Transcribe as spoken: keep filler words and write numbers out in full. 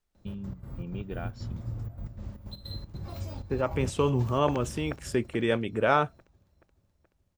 em, em migrar, sim. Você já pensou no ramo assim que você queria migrar?